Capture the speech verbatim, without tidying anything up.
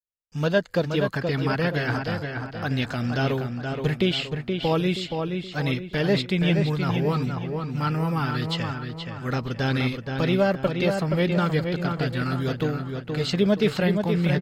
મદદ કરતી વખતે માર્યા ગયા હતા. અન્ય કામદારો બ્રિટિશ, પોલિશ અને પેલેસ્ટિનિયન મૂળના હોવાનું માનવામાં આવે છે. વડાપ્રધાને પરિવાર પ્રત્યે સંવેદના વ્યક્ત કરતા જણાવ્યું હતું કે શ્રીમતી ફ્રેન્કોનની